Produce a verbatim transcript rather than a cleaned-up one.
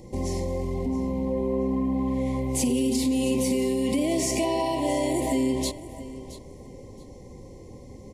Teach me to discover the